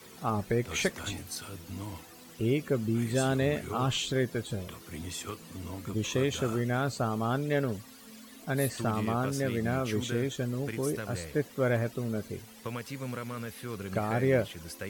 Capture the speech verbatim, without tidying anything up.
આપેક્ષિક છે, એકબીજાને આશ્રિત છે. વિશેષ વિના સામાન્યનું અને સામાન્ય વિના વિશેષનું કોઈ અસ્તિત્વ રહેતું નથી. કાર્ય